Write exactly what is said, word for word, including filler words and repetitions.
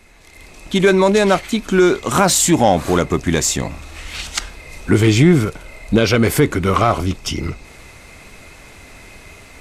qui lui a demandé un article rassurant pour la population. Le Vésuve n'a jamais fait que de rares victimes.